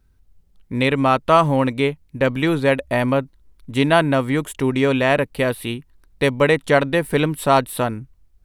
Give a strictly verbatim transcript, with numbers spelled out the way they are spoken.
ਨਿਰਮਾਤਾ ਹੋਣਗੇ W. Z. Ahmad, ਜਿਨ੍ਹਾਂ ਨਵਯੁਗ ਸਟੂਡੀਓ ਲੈ ਰੱਖਿਆ ਸੀ, ਤੇ ਬੜੇ ਚੜ੍ਹਦੇ ਫਿਲਮਸਾਜ਼ ਸਨ.